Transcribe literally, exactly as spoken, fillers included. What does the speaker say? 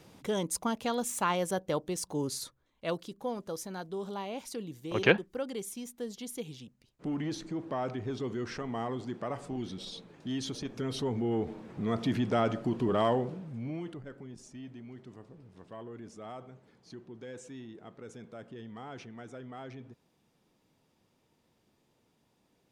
Cantes com aquelas saias até o pescoço. É o que conta o senador Laércio Oliveira, okay. do Progressistas de Sergipe. Por isso que o padre resolveu chamá-los de parafusos. E isso se transformou numa atividade cultural muito reconhecida e muito valorizada. Se eu pudesse apresentar aqui a imagem, mas a imagem...